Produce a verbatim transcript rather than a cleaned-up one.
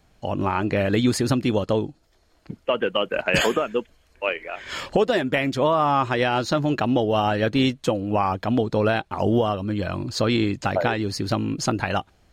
寒冷嘅，你要小心啲都。多謝多謝，係好多人都我而家好多人病咗啊，係啊，傷風感冒啊，有啲仲話感冒到咧嘔啊咁樣樣，所以大家要小心身體啦。